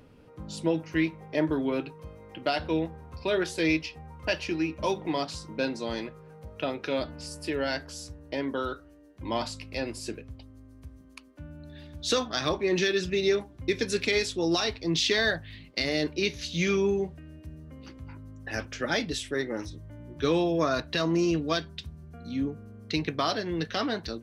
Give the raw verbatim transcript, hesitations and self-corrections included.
smoke tree, amberwood, tobacco, clarisage, patchouli, oak moss, benzoin, tonka, styrax, amber, musk, and civet. So I hope you enjoyed this video. If it's the case, well, like and share. And if you have tried this fragrance, go uh, tell me what you think about it in the comment.